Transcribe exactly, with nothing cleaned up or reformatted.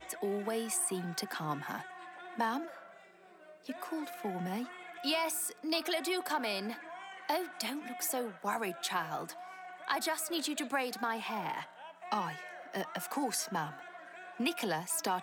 always seemed to calm her. Ma'am, you called for me? Yes, Nicola, do come in. Oh, don't look so worried, child. I just need you to braid my hair. Aye, uh, of course, ma'am. Nicola started